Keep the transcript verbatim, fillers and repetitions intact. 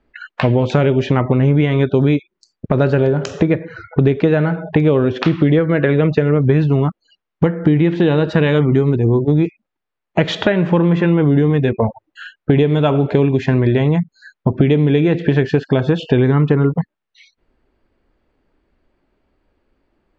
और बहुत सारे क्वेश्चन आपको नहीं भी आएंगे तो भी पता चलेगा, ठीक है। तो देख के जाना, ठीक है। और इसकी पीडीएफ मैं टेलीग्राम चैनल में भेज दूंगा, बट पीडीएफ से ज्यादा अच्छा रहेगा वीडियो में देखो, क्योंकि एक्स्ट्रा इन्फॉर्मेशन मैं वीडियो में दे पाऊंगा। पीडीएफ में तो आपको केवल क्वेश्चन मिल जाएंगे, और पीडीएफ मिलेगी HP success classes Telegram channel पे।